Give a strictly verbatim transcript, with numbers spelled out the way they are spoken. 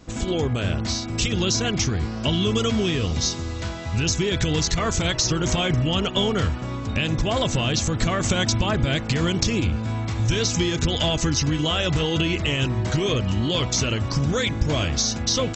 floor mats, keyless entry, aluminum wheels. This vehicle is Carfax certified one owner and qualifies for Carfax buyback guarantee. This vehicle offers reliability and good looks at a great price. So